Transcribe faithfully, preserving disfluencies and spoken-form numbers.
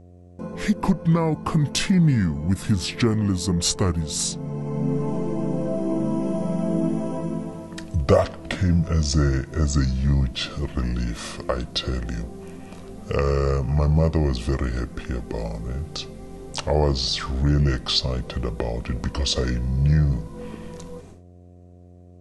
He could now continue with his journalism studies. That came as a, as a huge relief, I tell you. Uh, my mother was very happy about it. I was really excited about it because I knew